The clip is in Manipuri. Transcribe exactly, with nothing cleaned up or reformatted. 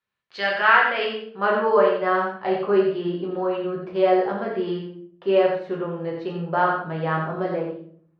ꯖꯒꯥ ꯂꯩ, ꯃꯔꯨꯑꯣꯏꯅ ꯑꯩꯈꯣꯏꯒꯤ ꯏꯃꯣꯏꯅꯨꯊꯦꯜ ꯑꯃꯗꯤ ꯀꯦꯚ ꯁꯨꯔꯨꯡꯅꯆꯤꯡꯕ ꯃꯌꯥꯝ ꯑꯃ ꯂꯩ꯫